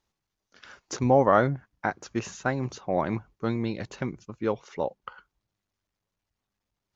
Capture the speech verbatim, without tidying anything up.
Tomorrow at this same time bring me a tenth of your flock.